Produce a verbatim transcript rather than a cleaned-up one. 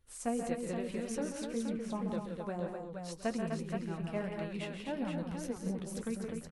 cited that if you're so extremely fond of, well, studying the female character, you should carry on the pursuit more discreetly.